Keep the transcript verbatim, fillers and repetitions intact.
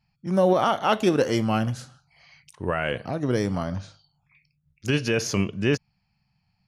You know what? I I'll give it an A minus. Right. I'll give it an A minus. This just some this